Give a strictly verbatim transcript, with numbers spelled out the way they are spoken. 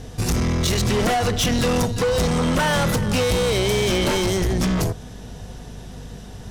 just to have a chalupa in the mouth again.